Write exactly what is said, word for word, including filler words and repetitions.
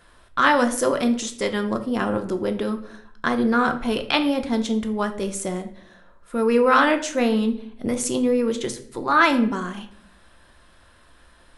I was so interested in looking out of the window, I did not pay any attention to what they said, for we were on a train and the scenery was just flying by.